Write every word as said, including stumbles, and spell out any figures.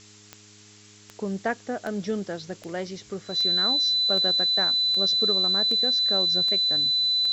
Contacta amb juntes de col·legis professionals per detectar les problemàtiques que els afecten.